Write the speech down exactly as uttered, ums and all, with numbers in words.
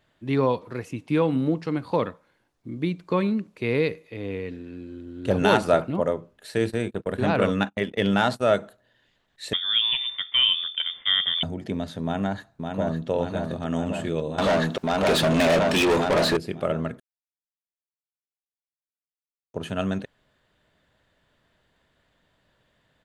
Digo, resistió mucho mejor Bitcoin que el- Que la el bolsa, Nasdaq, ¿no? por, sí, sí, que por ejemplo el, Claro, Na- el- el Nasdaq se las últimas semanas con todos estos anuncios que son negativos, por así decir, para el mercado, proporcionalmente